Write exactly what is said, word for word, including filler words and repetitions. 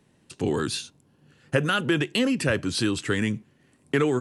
Force had not been to any type of SEALs training in over